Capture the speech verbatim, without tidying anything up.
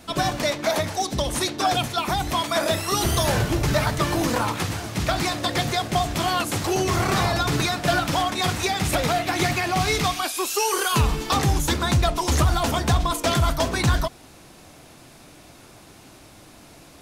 A ver, te ejecuto. Si tú eres la jefa, me recluto. Deja que ocurra. Caliente que el tiempo transcurra. El ambiente la pone ardiente. Se pega y en el oído me susurra. Aún si me engatusa la falda más cara combina con...